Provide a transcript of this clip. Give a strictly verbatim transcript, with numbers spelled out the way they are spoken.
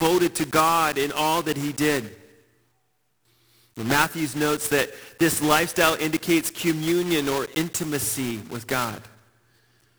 devoted to God in all that he did. And Matthews notes that this lifestyle indicates communion or intimacy with God.